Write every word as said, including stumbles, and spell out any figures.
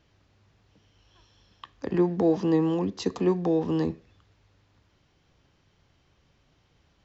любовный мультик любовный